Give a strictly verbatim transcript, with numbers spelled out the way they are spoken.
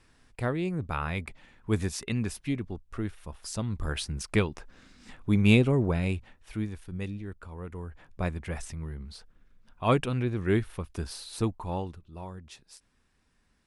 Carrying the bag, with its indisputable proof of some person's guilt, we made our way through the familiar corridor by the dressing rooms, out under the roof of the so-called large